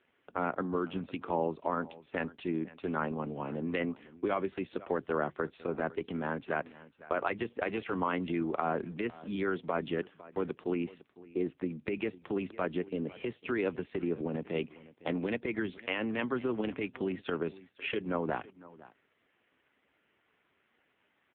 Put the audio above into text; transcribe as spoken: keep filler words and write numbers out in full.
uh, emergency calls aren't sent to, to nine one one. And then we obviously support their efforts so that they can manage that. But I just I just remind you, uh, this year's budget for the police is the biggest police budget in the history of the city of Winnipeg, and Winnipeggers and members of the Winnipeg Police Service should know that.